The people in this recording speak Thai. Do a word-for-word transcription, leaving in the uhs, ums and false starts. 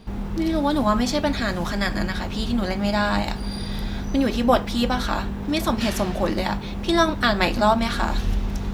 ไม่รู้ว่าหนูว่าไม่ใช่ปัญหาหนูขนาดนั้นนะคะพี่ที่หนูเล่นไม่ได้อะมันอยู่ที่บทพี่ปะคะไม่สมเหตุสมผลเลยอะพี่ลองอ่านใหม่อีกรอบไหมคะ